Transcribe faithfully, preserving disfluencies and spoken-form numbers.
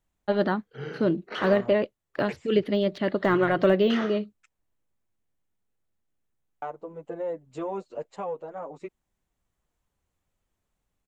अब बता, सुन, अगर हाँ तेरा स्कूल इतना ही अच्छा है तो कैमरा तो लगे ही होंगे। यार, तुम इतने जो अच्छा होता है ना उसी